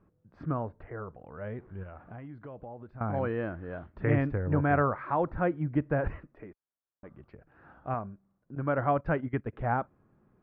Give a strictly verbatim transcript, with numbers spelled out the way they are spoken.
smells terrible, right? Yeah. I use Gulp all the time. Oh, yeah, yeah. Tastes and terrible. No matter how tight you get that, taste, I get you. Um, no matter how tight you get the cap,